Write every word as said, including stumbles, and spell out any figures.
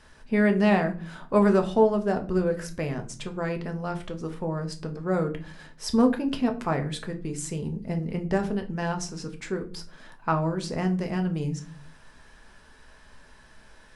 Here and there, over the whole of that blue expanse, to right and left of the forest and the road, smoking campfires could be seen, and indefinite masses of troops, ours and the enemy's.